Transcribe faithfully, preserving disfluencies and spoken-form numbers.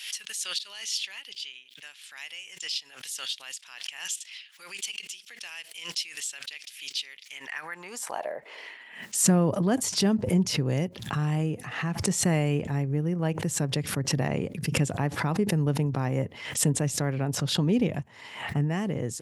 to the Socialized Strategy, the Friday edition of the Socialized podcast, where we take a deeper dive into the subject featured in our newsletter. So let's jump into it. I have to say, I really like the subject for today because I've probably been living by it since I started on social media. And that is,